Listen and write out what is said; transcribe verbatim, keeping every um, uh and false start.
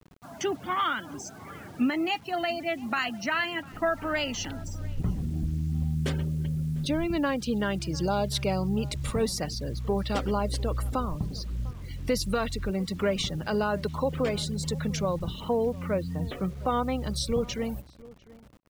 to pawns manipulated by giant corporations. During the nineteen nineties, large-scale meat processors bought up livestock farms. This vertical integration allowed the corporations to control the whole process from farming and slaughtering